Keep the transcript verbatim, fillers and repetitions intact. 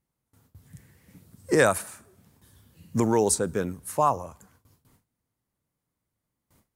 if the rules had been followed.